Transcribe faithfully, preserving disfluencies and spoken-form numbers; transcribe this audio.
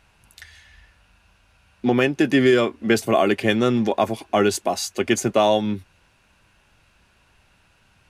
Momente, die wir im besten Fall alle kennen, wo einfach alles passt. Da geht es nicht darum,